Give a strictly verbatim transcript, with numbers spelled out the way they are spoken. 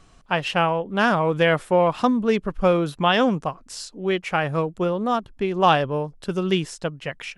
I shall now therefore humbly propose my own thoughts, which I hope will not be liable to the least objection.